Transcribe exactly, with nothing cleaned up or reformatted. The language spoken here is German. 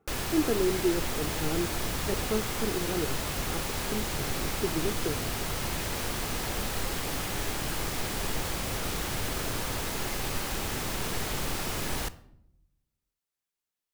Unternehmen Sie ihr spontan etwas von Ihrer Last ab und fahren Sie wieder fort.